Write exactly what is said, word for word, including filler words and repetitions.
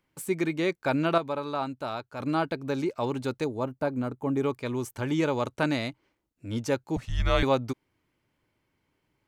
ವಲಸಿಗ್ರಿಗೆ ಕನ್ನಡ ಬರಲ್ಲ ಅಂತ ಕರ್ನಾಟಕ್ದಲ್ಲಿ ಅವ್ರ್ ಜೊತೆ ಒರ್ಟಾಗ್ ನಡ್ಕೊಂಡಿರೋ ಕೆಲ್ವು ಸ್ಥಳೀಯರ ವರ್ತನೆ ನಿಜಕ್ಕೂ ಹೀನಾಯವಾದ್ದು.